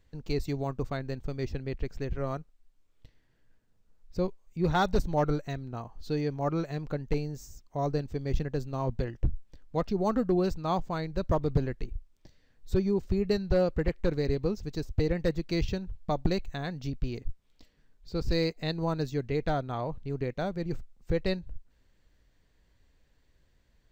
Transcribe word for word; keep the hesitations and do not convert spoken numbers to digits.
in case you want to find the information matrix later on. So you have this model M now. So your model M contains all the information. It is now built. What you want to do is now find the probability. So you feed in the predictor variables, which is parent education, public, and G P A. So say N one is your data now, new data, where you fit in